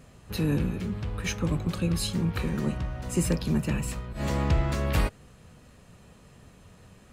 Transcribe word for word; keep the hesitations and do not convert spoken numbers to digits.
Euh, que je peux rencontrer aussi, donc euh, oui, c'est ça qui m'intéresse.